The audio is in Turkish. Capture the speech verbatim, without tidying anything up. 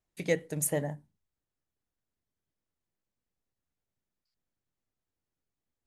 ettim seni.